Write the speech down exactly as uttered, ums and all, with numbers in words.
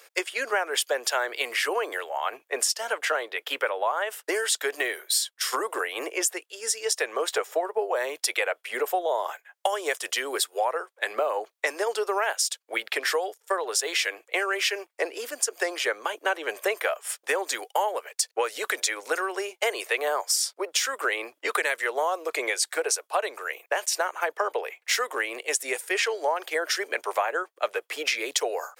If you'd rather spend time enjoying your lawn instead of trying to keep it alive, there's good news. TruGreen is the easiest and most affordable way to get a beautiful lawn. All you have to do is water and mow, and they'll do the rest. Weed control, fertilization, aeration, and even some things you might not even think of. They'll do all of it, while you can do literally anything else. With TruGreen, you can have your lawn looking as good as a putting green. That's not hyperbole. TruGreen is the official lawn care treatment provider of the P G A Tour.